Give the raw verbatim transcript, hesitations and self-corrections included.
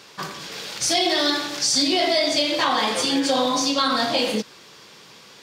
所以呢，十月份先到来金钟，希望呢佩子。